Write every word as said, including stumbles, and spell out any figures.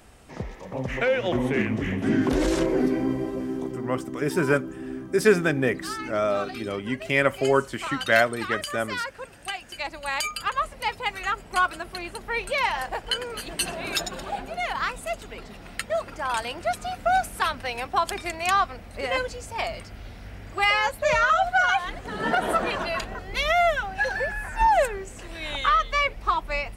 Hail Most of, this isn't this isn't the Knicks. Uh, you know, you can't afford to shoot badly against them. I couldn't wait to get away. I must have left Henry enough grub in the freezer for a year. You know, I said to Richard, look, darling, just defrost something and pop it in the oven. Yeah. You know what he said? Where's the oven? Richard, no, you're so sweet. Aren't they puppets?